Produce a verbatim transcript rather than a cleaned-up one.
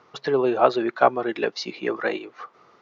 Розстріли і газові камери для всіх євреїв